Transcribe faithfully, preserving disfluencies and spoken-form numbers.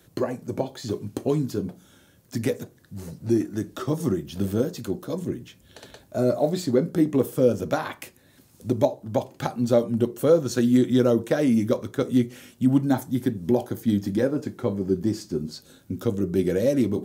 break the boxes up and point them to get the, the, the coverage, the vertical coverage. Uh, obviously, when people are further back, the box, box pattern's opened up further, so you, you're okay. You got the cut. You you wouldn't have. You could block a few together to cover the distance and cover a bigger area. But